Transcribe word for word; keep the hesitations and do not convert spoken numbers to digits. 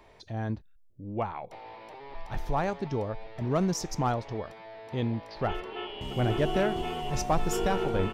And wow. I fly out the door and run the six miles to work, in traffic. When I get there, I spot the scaffolding